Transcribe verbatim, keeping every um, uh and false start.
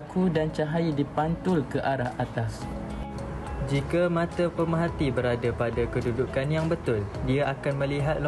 dan cahaya dipantul ke arah atas. Jika mata pemerhati berada pada kedudukan yang betul, dia akan melihat